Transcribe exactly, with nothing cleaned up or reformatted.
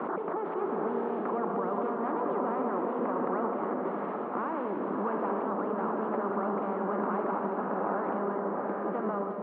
Because he's weak or broken. None of you guys are weak or broken. I was definitely not weak or broken when I got support. It was the most